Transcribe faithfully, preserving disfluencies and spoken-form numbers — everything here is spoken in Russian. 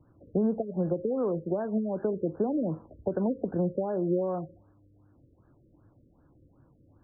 И никак не готовилась, я знала только тему, потому что принесла ее